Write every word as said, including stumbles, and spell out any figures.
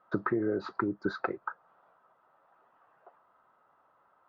superior speed to escape.